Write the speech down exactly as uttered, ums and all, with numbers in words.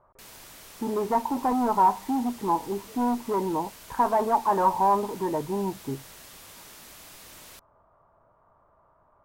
Il les accompagnera physiquement et spirituellement, travaillant à leur rendre de la dignité.